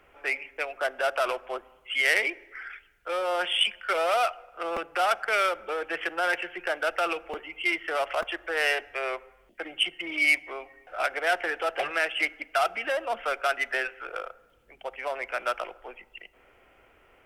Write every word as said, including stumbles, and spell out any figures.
să existe un candidat al opoziției și că dacă desemnarea acestui candidat al opoziției se va face pe principii agreate de toată lumea și echitabile, nu o să candidez împotriva unui candidat al opoziției.